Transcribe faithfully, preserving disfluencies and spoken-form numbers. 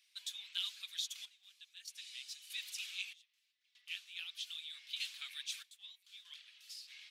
The tool now covers twenty-one domestic makes and fifteen Asian, and the optional European coverage for twelve Euro makes.